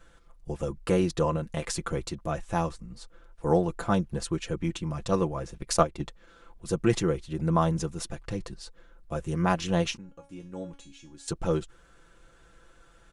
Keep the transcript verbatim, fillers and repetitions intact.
although gazed on and execrated by thousands, for all the kindness which her beauty might otherwise have excited was obliterated in the minds of the spectators by the imagination of the enormity she was supposed